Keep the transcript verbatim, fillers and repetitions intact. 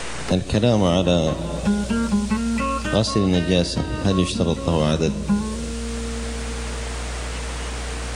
الكلام على غسل النجاسة هل يشترط له عدد؟